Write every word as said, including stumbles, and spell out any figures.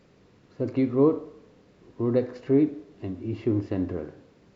Circuit Road Rodyk Street and Yishun Central